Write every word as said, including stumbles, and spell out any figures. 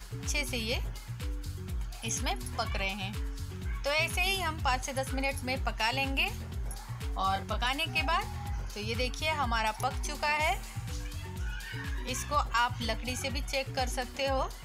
अच्छे से ये इसमें पक रहे हैं। तो ऐसे ही हम पाँच से दस मिनट में पका लेंगे। और पकाने के बाद तो ये देखिए हमारा पक चुका है। इसको आप लकड़ी से भी चेक कर सकते हो।